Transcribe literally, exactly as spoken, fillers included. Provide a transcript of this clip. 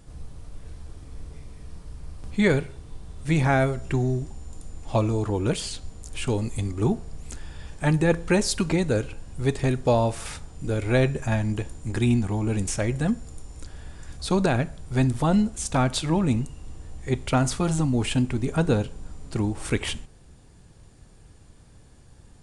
Here we have two hollow rollers shown in blue, and they are pressed together with help of the red and green roller inside them, so that when one starts rolling, it transfers the motion to the other through friction.